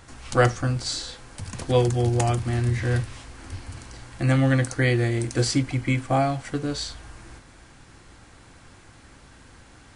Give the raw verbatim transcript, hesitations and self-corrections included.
reference global log manager, and then we're going to create a the C P P file for this.